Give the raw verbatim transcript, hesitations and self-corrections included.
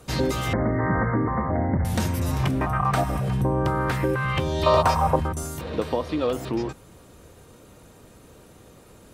The first thing I was through